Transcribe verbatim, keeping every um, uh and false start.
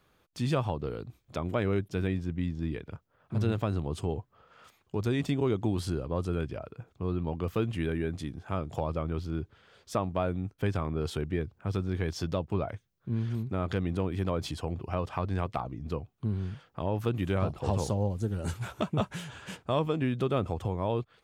绩效好的人，长官也会睁睁一只闭一只眼啊。他真的犯什么错？嗯、我曾经听过一个故事啊，不知道真的假的，或者某个分局的员警，他很夸张，就是上班非常的随便，他甚至可以迟到不来。嗯哼，那跟民众一天到晚起冲突，还有他经常打民众。嗯，然后分局对他很头痛，好熟哦，这个人。然后分局都对他很头痛，然后